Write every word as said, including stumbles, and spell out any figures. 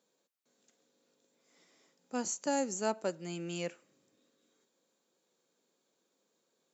поставь западный мир